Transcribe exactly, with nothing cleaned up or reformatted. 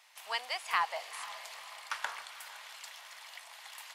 When this happens,